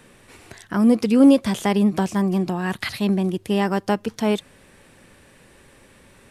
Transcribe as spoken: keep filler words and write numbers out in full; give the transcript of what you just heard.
А өнөөдөр юуны талаар энэ долоо хоногийн дугаар гарах юм бэ гэдгээ яг одоо бид хоёр